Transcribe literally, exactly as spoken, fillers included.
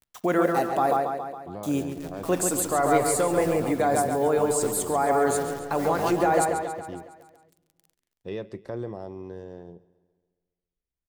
Twitter at Byte Geek. Click subscribe. We have so many of you guys loyal subscribers. I want you guys. هي بتتكلم عن